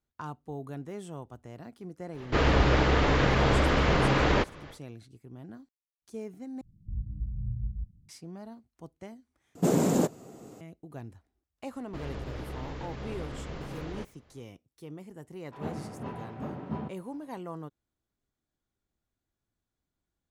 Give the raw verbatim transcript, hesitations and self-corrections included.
από Ουγγανδέζο πατέρα και η μητέρα Ελληνίδα. Στην Κυψέλη συγκεκριμένα. Και δεν είναι σήμερα ποτέ ε, Ουγγάντα. Έχω ένα μεγαλύτερο αδελφό, ο οποίος γεννήθηκε και μέχρι τα τρία του έζησε στην Ουγγάντα. Εγώ μεγαλώνω